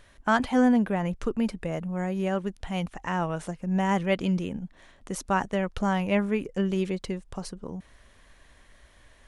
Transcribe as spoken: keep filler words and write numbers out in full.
Aunt Helen and Granny put me to bed, where I yelled with pain for hours like a mad red Indian, despite their applying every alleviative possible.